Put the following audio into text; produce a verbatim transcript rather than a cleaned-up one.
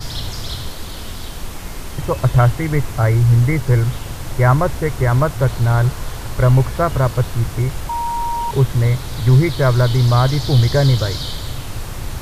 उन्नीस सौ अठासी ਵਿੱਚ ਆਈ ਹਿੰਦੀ ਫਿਲਮ ਕਿਆਮਤ ਸੇ ਕਿਆਮਤ ਤੱਕ ਨਾਲ ਪ੍ਰਮੁੱਖਤਾ ਪ੍ਰਾਪਤ ਕੀਤੀ। ਉਸਨੇ ਜੂਹੀ ਚਾਵਲਾ ਦੀ ਮਾਂ ਦੀ ਭੂਮਿਕਾ ਨਿਭਾਈ।